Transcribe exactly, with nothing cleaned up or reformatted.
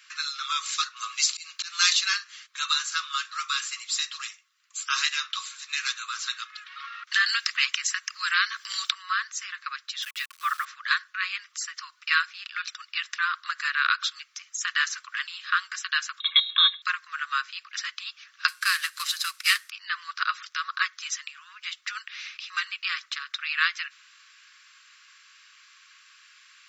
namaaf falmu Amnesty International gabaasa mandura baaseen ibsee ture. Saahidaan Finfinneerraa gabaasa qabdi. Naannoo Tigraay keessatti waraana mootummaan seera kabachiisu jedhu hordofuudhaan raayyaan ittisa Itoophiyaa fi loltuun Eertiraa magaalaa Aksuumitti sadaasa kudhanii hanga sadaasa kudhanii bara kuma lamaa fi kudha sadii akka lakkoofsa Itoophiyaatti namoota afurtama ajjeesaniiru jechuun himanni dhiyaachaa tureeraa jira.